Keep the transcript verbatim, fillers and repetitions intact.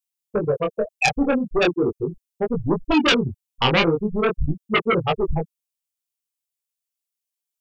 ব্যাপারটা এতখানি খেয়াল করেছেন তাকে বুঝতেই পারিনি আমার অতিথিরা ঠিক লোকের হাতে থাকে।